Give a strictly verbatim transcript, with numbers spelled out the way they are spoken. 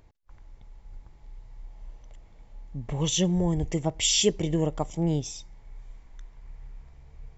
боже мой ну ты вообще придурок офнись